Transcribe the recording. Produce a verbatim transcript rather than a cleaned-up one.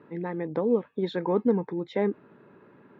нами доллар ежегодно мы получаем